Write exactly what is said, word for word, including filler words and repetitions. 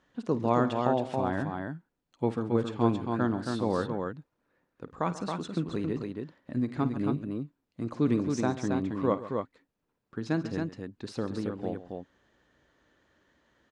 Of the large hall fire, over which hung the colonel's sword, the process was completed, and the company, including the Saturnine Crook, presented to Sir Leopold.